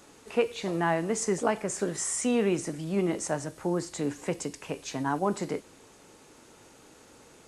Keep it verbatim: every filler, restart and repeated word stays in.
Kitchen now, and this is like a sort of series of units as opposed to fitted kitchen. I wanted it